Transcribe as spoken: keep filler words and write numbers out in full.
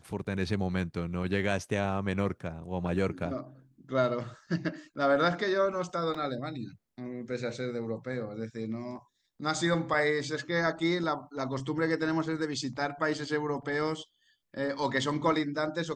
Frankfurt en ese momento, no llegaste a Menorca o a Mallorca. No, claro. La verdad es que yo no he estado en Alemania, mm, pese a ser de europeo. Es decir, no, no ha sido un país. Es que aquí la, la costumbre que tenemos es de visitar países europeos eh, o que son colindantes